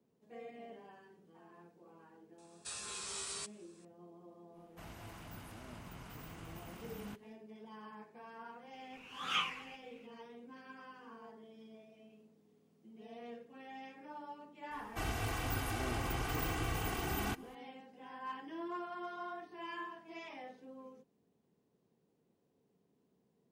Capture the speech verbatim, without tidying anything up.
Esperanza cuando Señor, Virgen de la cabeza, reina y madre del pueblo que hay, muéstranos a Jesús.